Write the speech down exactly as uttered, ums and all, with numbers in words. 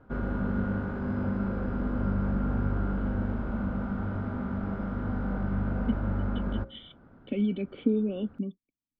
Bei jeder Kurve auch noch.